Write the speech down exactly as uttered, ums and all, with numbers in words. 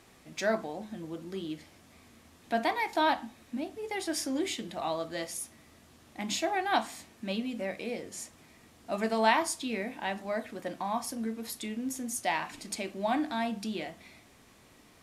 a gerbil and would leave. But then I thought, maybe there's a solution to all of this. And sure enough, maybe there is. Over the last year, I've worked with an awesome group of students and staff to take one idea